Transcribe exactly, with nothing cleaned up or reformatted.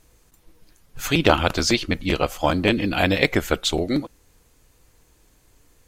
Frida hatte sich mit ihrer Freundin in eine Ecke verzogen